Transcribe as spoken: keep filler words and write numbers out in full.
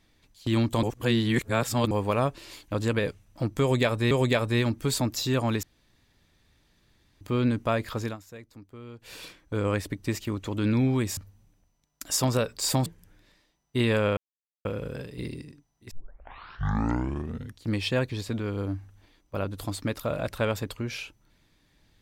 qui ont entrepris sans voilà, leur dire ben, on peut regarder, regarder, on peut sentir en laissant. On peut ne pas écraser l'insecte, on peut euh, respecter ce qui est autour de nous et sans sans et, euh, et, et qui m'est cher et que j'essaie de voilà de transmettre à, à travers cette ruche.